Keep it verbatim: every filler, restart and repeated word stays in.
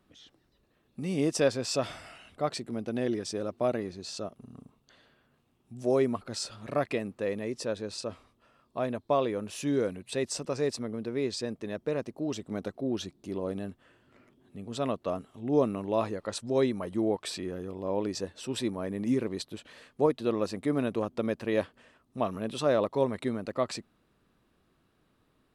Niin, itse asiassa kaksikymmentäneljä siellä Pariisissa, voimakas rakenteinen, itse asiassa aina paljon syönyt, sata seitsemänkymmentäviisi senttinen ja peräti kuusikymmentäkuusi kiloinen, niin kuin sanotaan, luonnonlahjakas voimajuoksija, jolla oli se susimainen irvistys. Voitti todella sen kymmenentuhatta metriä, maailmanennätysajalla kolmekymmentäkaksi